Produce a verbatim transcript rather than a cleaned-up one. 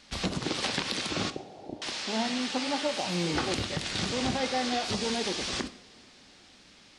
この辺に飛びましょうか。うん、そうですね。移動の再開が異常ないこと。